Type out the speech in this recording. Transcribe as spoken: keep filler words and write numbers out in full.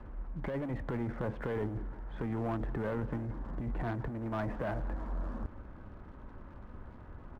Dragon is pretty frustrating, so you want to do everything you can to minimize that.